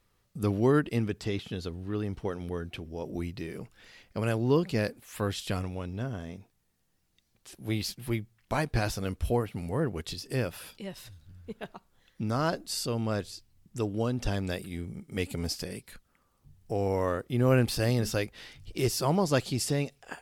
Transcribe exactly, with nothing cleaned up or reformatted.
The word invitation is a really important word to what we do. And when I look at First John one nine, we we bypass an important word, which is if. If, yeah. Not so much the one time that you make a mistake, or, you know what I'm saying? It's like, it's almost like he's saying,